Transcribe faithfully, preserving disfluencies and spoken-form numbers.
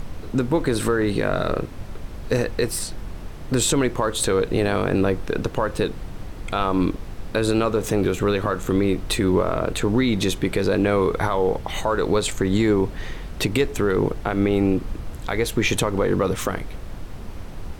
the book is very, uh, it, it's, there's so many parts to it, you know, and like the, the part that, um, there's another thing that was really hard for me to, uh, to read, just because I know how hard it was for you to get through. I mean, I guess we should talk about your brother Frank.